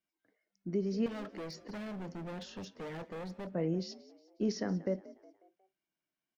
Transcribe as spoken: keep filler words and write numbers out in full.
Dirigí l'orquestra de diversos teatres de París i Sant Petersburg.